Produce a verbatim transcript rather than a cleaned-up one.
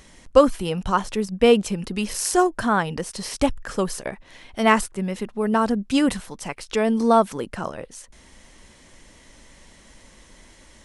Both the impostors begged him to be so kind as to step closer, and asked him if it were not a beautiful texture and lovely colors.